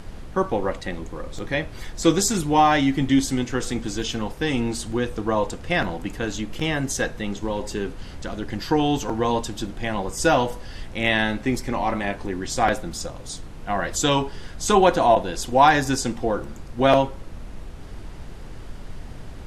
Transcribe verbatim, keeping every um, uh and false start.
purple rectangle grows, okay? So this is why you can do some interesting positional things with the relative panel, because you can set things relative to other controls or relative to the panel itself, and things can automatically resize themselves. All right, so, so what to all this? Why is this important? Well,